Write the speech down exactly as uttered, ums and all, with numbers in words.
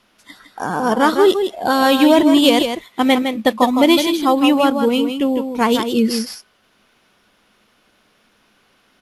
Uh, Rahul, uh, you are near. I mean, I mean the combination how you are going to try is